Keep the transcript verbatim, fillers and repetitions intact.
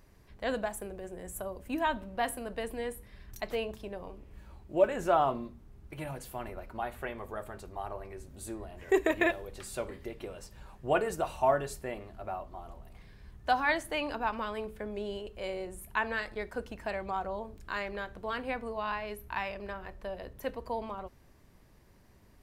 They're the best in the business. So if you have the best in the business, I think, you know. What is, um, you know, it's funny, like my frame of reference of modeling is Zoolander, you know, which is so ridiculous. What is the hardest thing about modeling? The hardest thing about modeling for me is I'm not your cookie cutter model. I am not the blonde hair, blue eyes. I am not the typical model.